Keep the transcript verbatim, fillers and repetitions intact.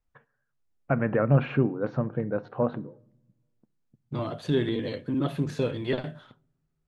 I mean, they are not sure that's something that's possible. No, absolutely, yeah, but nothing certain yet.